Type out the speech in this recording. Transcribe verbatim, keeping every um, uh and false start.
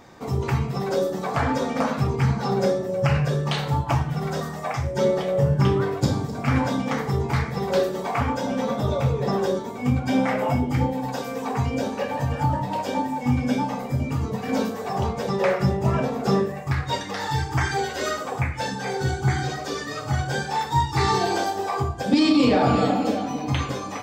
Bibira.